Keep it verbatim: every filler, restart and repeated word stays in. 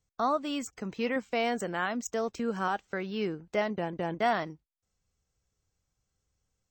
All these computer fans and I'm still too hot for you. Dun dun dun dun.